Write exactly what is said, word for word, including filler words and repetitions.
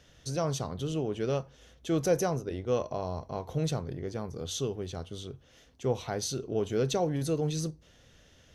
是这样想，就是我觉得就在这样子的一个呃呃空想的一个这样子的社会下，就是就还是我觉得教育这东西是